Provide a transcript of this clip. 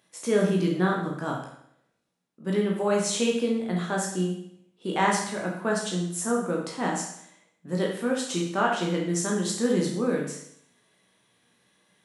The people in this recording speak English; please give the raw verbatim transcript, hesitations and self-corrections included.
Still he did not look up, but in a voice shaken and husky, he asked her a question so grotesque that at first she thought she had misunderstood his words.